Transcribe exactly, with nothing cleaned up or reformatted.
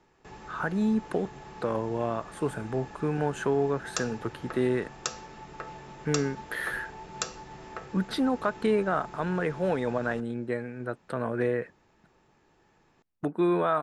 ハリー・ポッターはそうですね、僕も小学生の時で、うん、うちの家系があんまり本を読まない人間だったので、僕は